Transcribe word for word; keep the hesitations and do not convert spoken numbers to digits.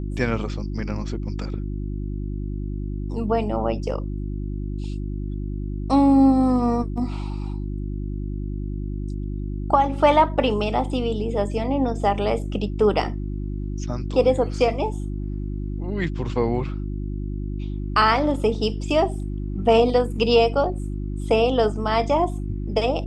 Tienes razón, mira, no sé contar. Bueno, voy yo. Mm, ¿Cuál fue la primera civilización en usar la escritura? Santo ¿Quieres Dios. opciones? Uy, por favor. A, los egipcios, B, los griegos, C, los mayas, D,